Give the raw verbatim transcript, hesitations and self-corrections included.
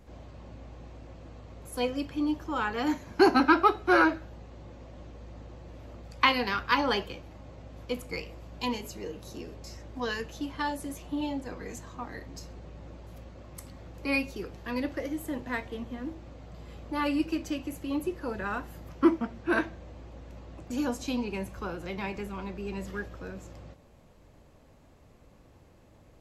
Slightly pina colada. I don't know. I like it. It's great. And it's really cute. Look, he has his hands over his heart. Very cute. I'm going to put his scent pack in him. Now you could take his fancy coat off. Dale's changing his clothes. I know he doesn't want to be in his work clothes.